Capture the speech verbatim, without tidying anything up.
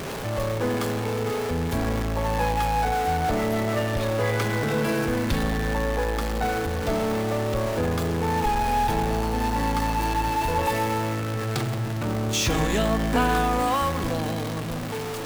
Show your power, oh Lord,